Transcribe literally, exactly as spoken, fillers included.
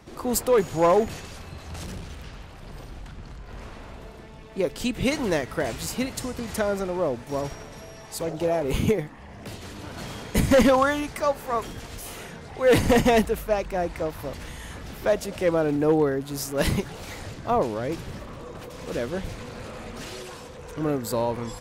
Cool story, bro. Yeah, keep hitting that crap. Just hit it two or three times in a row, bro. So I can get out of here. Where did he come from? Where did the fat guy come from? The fat chick came out of nowhere, just like, alright. Whatever. I'm gonna absolve him.